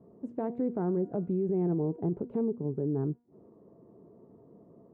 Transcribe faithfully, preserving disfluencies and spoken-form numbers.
Factory farmers abuse animals and put chemicals in them.